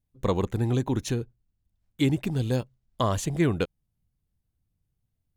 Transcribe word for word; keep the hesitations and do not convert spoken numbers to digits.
പ്രവർത്തനങ്ങളെക്കുറിച്ച് എനിക്ക് നല്ല ആശങ്കയുണ്ട്.